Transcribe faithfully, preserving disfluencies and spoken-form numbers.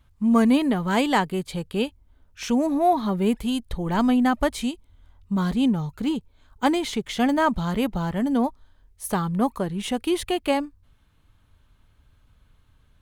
મને નવાઈ લાગે છે કે શું હું હવેથી થોડા મહિના પછી મારી નોકરી અને શિક્ષણના ભારે ભારણનો સામનો કરી શકીશ કે કેમ.